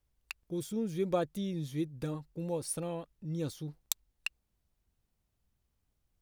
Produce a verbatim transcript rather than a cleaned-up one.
Osu nzwe mbati nzwe dan kuma osran niasu.